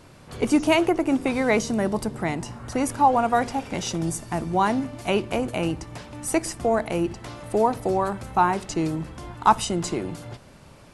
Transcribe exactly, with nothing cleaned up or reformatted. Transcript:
If you can't get the configuration label to print, please call one of our technicians at one eight eight eight, six four eight, four four five two, option two.